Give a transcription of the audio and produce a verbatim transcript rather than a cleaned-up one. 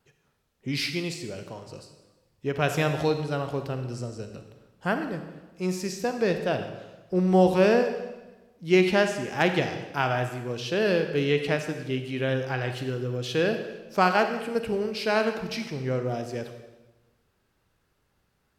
هیچکی نیستی برای کانزاس. یه پسی هم خود میزنن خودت هم میندازن زندان. همینه. این سیستم بهتره. اون موقع یه کسی اگر عوضی باشه به یه کس دیگه گیره الکی داده باشه فقط میتونه تو اون شهر کوچیک اون یارو رو اذیت کنه.